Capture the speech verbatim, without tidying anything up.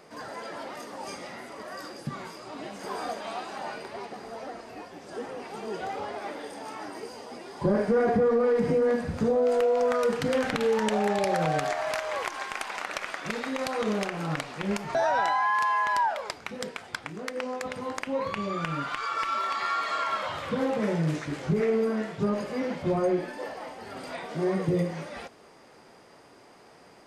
Congratulations for champion! Indiana! Six, Layla from Footman. Seven, Kaylin from In-Flight. And in